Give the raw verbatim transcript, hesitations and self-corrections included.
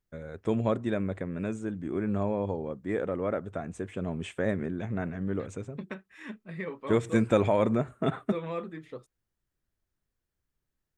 آه، توم هاردي لما كان منزل بيقول ان هو هو بيقرا الورق بتاع انسبشن، هو مش فاهم ايه اللي احنا هنعمله اساسا. ايوه فاهم. شفت انت الحوار ده؟ توم هاردي بشخص.